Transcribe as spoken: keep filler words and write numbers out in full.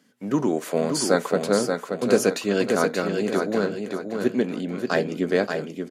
Dudo-Fonds und der Satiriker Garnier de Rouen widmeten ihm einige Werke.